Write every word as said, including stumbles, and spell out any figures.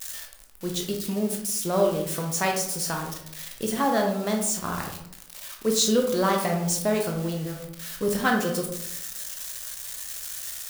which it moved slowly from side to side. It had an immense eye, which looked like an spherical window, with hundreds of